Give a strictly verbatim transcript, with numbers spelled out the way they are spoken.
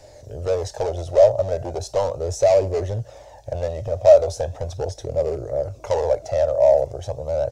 various colors as well. I'm going to do the stone, the Sally version, and then you can apply those same principles to another uh, color like tan or olive or something like that.